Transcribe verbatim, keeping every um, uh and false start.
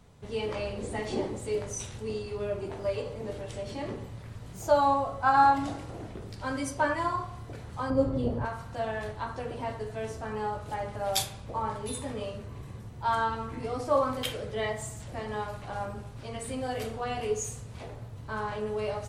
Begin a session since we were a bit late in the first session. So um, on this panel, on looking after after we had the first panel titled on listening, um, we also wanted to address kind of um, in a similar inquiries uh, in a way of